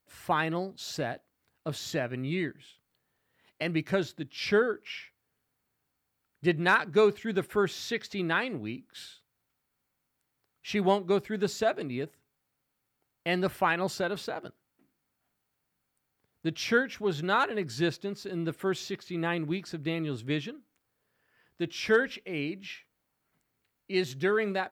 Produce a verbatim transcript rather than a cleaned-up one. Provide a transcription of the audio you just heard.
final set of seven years. And because the church did not go through the first sixty-nine weeks, she won't go through the seventieth and the final set of seven. The church was not in existence in the first sixty-nine weeks of Daniel's vision. The church age is during that